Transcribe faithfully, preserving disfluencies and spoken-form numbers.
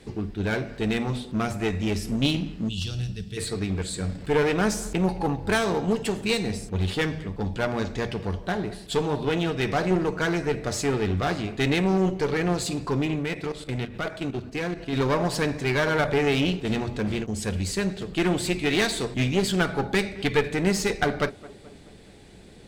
cultural tenemos más de diez mil millones de pesos de inversión. Pero además hemos comprado muchos bienes. Por ejemplo, compramos el Teatro Portales. Somos dueños de varios locales del Paseo del Valle. Tenemos un terreno de cinco mil metros en el Parque Industrial que lo vamos a entregar a la P D I. Tenemos también un servicentro, que era un sitio eriazo, y hoy día es una COPEC que pertenece al